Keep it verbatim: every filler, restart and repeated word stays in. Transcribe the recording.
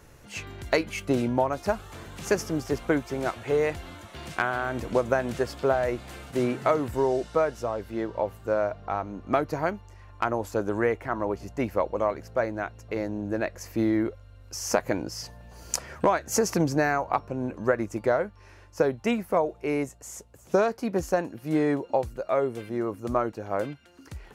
H D monitor. System's just booting up here, and will then display the overall bird's eye view of the um, motorhome and also the rear camera, which is default, but I'll explain that in the next few seconds. Right, system's now up and ready to go. So default is thirty percent view of the overview of the motorhome,